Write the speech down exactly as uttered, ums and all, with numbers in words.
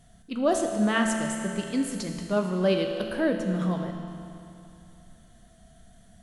It was at Damascus that the incident above related occurred to Muhammad.